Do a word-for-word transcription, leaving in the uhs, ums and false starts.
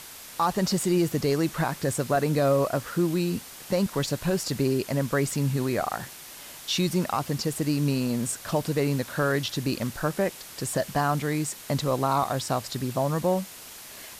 Authenticity is the daily practice of letting go of who we think we're supposed to be and embracing who we are. Choosing authenticity means cultivating the courage to be imperfect, to set boundaries, and to allow ourselves to be vulnerable.